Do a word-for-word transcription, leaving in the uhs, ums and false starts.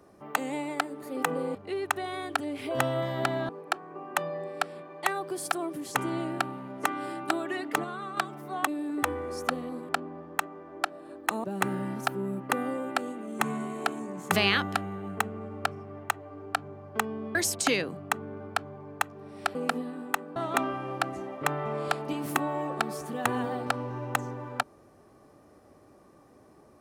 En geef me, u bent de Heer. Elke storm verstilt door de klank van uw stem. Al buigt voor koning Jezus. Vamp. Verse two. Die voor ons strijdt.